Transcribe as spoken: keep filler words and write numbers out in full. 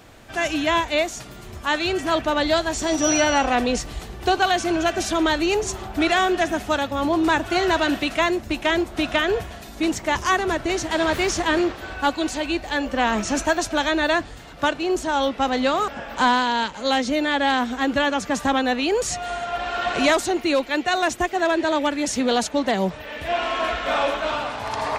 I ja és a dins del pavelló de Sant Julià de Ramis. Tota la gent, nosaltres som a dins, miràvem des de fora com amb un martell, anàvem picant, picant, picant, fins que ara mateix, ara mateix han aconseguit entrar. S'està desplegant ara per dins el pavelló. Uh, la gent ara ha entrat, els que estaven a dins. Ja ho sentiu, cantant l'estaca davant de la Guàrdia Civil, escolteu.